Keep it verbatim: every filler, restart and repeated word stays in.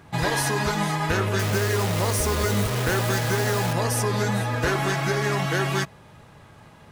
Hustling, every day I'm hustling, every day I'm hustling, every day I'm every